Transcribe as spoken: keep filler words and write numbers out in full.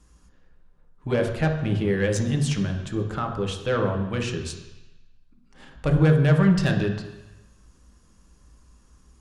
who have kept me here as an instrument to accomplish their own wishes, but who have never intended